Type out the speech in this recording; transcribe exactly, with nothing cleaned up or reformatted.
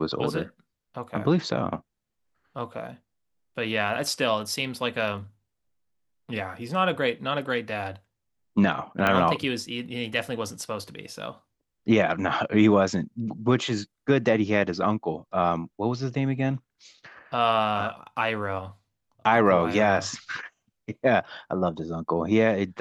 was Was it? older. I Okay. believe so. Okay. But yeah, that's still, it seems like a, yeah, he's not a great, not a great dad. No, And I I don't don't think know. he was, he, he definitely wasn't supposed to be. So, Yeah, no, he wasn't. Which is good that he had his uncle. Um, what was his name again? Uh, uh, Iroh, Uncle Iroh. Iroh. Yes. Yeah, I loved his uncle. Yeah, it,